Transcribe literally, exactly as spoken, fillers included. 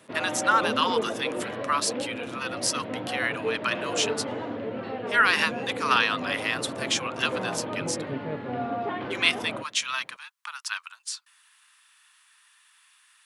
And it's not at all the thing for the prosecutor to let himself be carried away by notions. Here I had Nikolai on my hands with actual evidence against him. You may think what you like of it, but it's evidence.